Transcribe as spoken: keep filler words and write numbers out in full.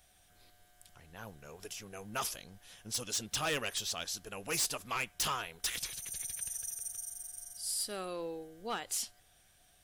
I now know that you know nothing, and so this entire exercise has been a waste of my time. So, what?